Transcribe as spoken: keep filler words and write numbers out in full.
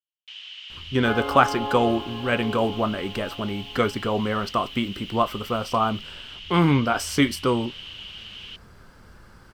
You know, the classic gold, red and gold one that he gets when he goes to Gold Mirror and starts beating people up for the first time. Mm, that suit still...